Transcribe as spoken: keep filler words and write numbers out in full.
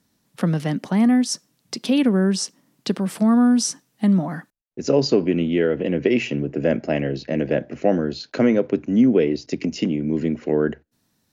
from event planners to caterers to performers and more. It's also been a year of innovation with event planners and event performers coming up with new ways to continue moving forward.